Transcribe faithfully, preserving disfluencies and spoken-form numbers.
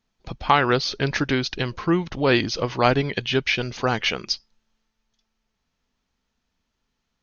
Papyrus introduced improved ways of writing Egyptian fractions.